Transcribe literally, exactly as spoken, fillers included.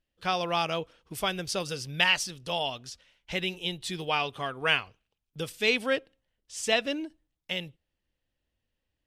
Colorado, who find themselves as massive dogs heading into the wild card round. The favorite, seven and